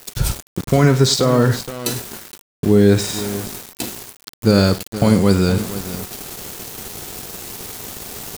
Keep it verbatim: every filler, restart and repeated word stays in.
the point of the star with the point where the